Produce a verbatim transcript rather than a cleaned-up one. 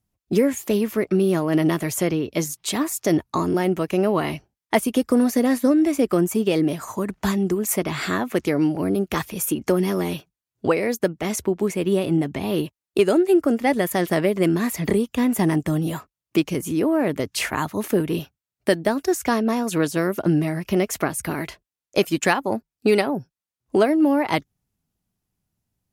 Your favorite meal in another city is just an online booking away. Así que conocerás dónde se consigue el mejor pan dulce to have with your morning cafecito en L A. Where's the best pupusería in the Bay? Y dónde encontrar la salsa verde más rica en San Antonio. Because you're the travel foodie. The Delta SkyMiles Reserve American Express card. If you travel, you know. Learn more at